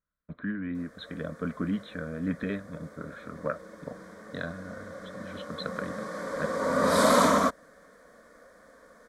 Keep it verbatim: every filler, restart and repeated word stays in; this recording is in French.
cul et parce qu'elle est un peu alcoolique euh, l'été, donc euh, je, voilà, bon, il y a des choses comme ça pas évident.